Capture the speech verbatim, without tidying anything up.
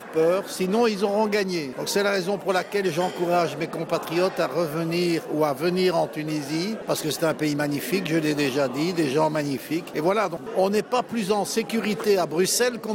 peur, sinon ils auront gagné. Donc c'est la raison pour laquelle j'encourage mes compatriotes à revenir ou à venir en Tunisie, parce que c'est un pays magnifique, je l'ai déjà dit, des gens magnifiques. Et voilà, donc on n'est pas plus en sécurité à Bruxelles qu'on